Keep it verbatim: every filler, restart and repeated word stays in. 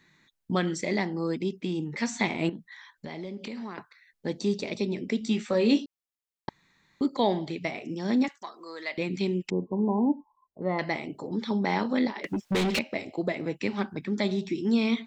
Mình sẽ là người đi tìm khách sạn và lên kế hoạch và chi trả cho những cái chi phí. Cuối cùng thì bạn nhớ nhắc mọi người là đem thêm kem chống nắng và bạn cũng thông báo với lại bên các bạn của bạn về kế hoạch mà chúng ta di chuyển nha.